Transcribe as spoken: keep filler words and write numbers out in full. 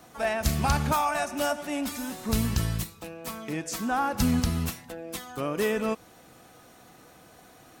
Fast, my car has nothing to prove. It's not you, but it'll